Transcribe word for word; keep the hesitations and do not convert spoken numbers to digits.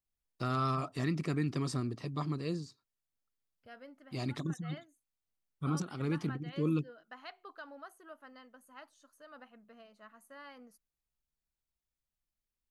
آه يعني انت كبنت مثلا بتحب احمد عز؟ كبنت بحب يعني احمد كمثلا، عز. اه كمثلا بحب اغلبيه احمد البنات تقول عز، لك. بحبه كممثل وفنان، بس حياته الشخصيه ما بحبهاش، انا حاساه ان